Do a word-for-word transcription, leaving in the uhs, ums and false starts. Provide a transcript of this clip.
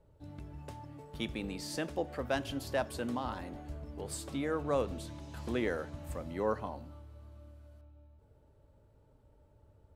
Keeping these simple prevention steps in mind will steer rodents clear from your home.